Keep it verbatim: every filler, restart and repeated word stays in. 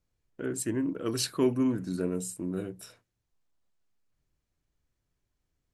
Evet, senin alışık olduğun bir düzen aslında, evet.